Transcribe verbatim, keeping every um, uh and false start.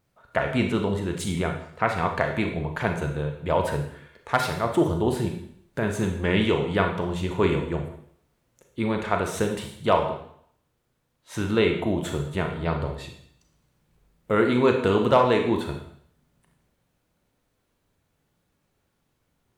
改变这东西的剂量，他想要改变我们看诊的疗程，他想要做很多事情，但是没有一样东西会有用，因为他的身体要的是类固醇这样一样东西，而因为得不到类固醇，